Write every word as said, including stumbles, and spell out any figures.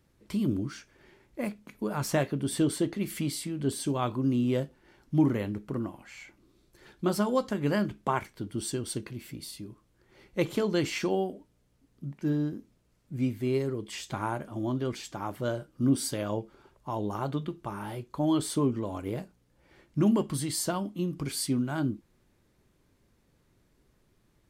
temos é acerca do seu sacrifício, da sua agonia, morrendo por nós. Mas a outra grande parte do seu sacrifício é que ele deixou de viver ou de estar onde ele estava no céu, ao lado do Pai, com a sua glória, numa posição impressionante.